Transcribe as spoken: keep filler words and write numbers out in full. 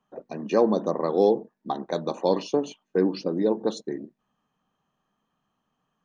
En Jaume Tarragó, mancat de forces, féu cedir el castell.